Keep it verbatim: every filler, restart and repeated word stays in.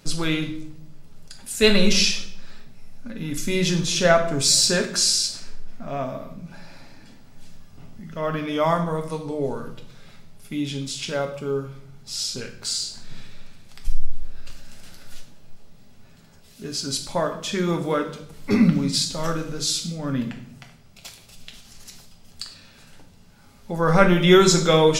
As we finish Ephesians chapter six, uh, regarding the armor of the Lord, Ephesians chapter six. This is part two of what we started this morning. Over a hundred years ago,